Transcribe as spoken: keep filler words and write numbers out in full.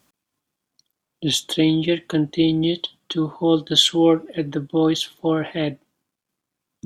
The stranger continued to hold the sword at the boy's forehead.